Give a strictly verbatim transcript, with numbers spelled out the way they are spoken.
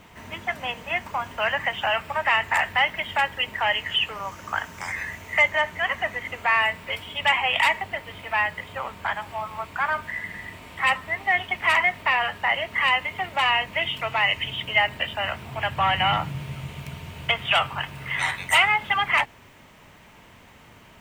که ملی کنترل فشار خون رو در سراسر کشور توی تاریخ شروع میکنه. فدراسیون پزشکی ورزشی و هیئت پزشکی ورزشی استان هرمزگان هم تصمیم داره که طرح سراسری ترویج ورزش رو برای پیشگیری از فشار خون بالا اجرا کنه. در نتیجه ما